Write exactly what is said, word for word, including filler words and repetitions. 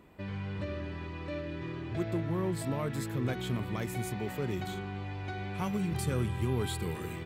With the world's largest collection of licensable footage, how will you tell your story?